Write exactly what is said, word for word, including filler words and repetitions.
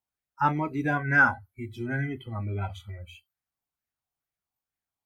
اما دیدم نه، هیچ جوره نمیتونم ببخشمش.